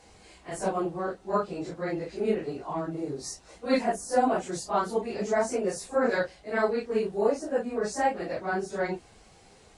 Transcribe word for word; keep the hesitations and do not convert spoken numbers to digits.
and someone work, working to bring the community our news. We've had so much response. We'll be addressing this further in our weekly Voice of the Viewer segment that runs during